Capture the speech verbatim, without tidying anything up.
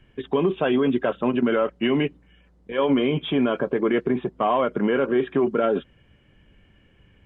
Quando saiu a indicação de melhor filme, realmente na categoria principal, é a primeira vez que o Brasil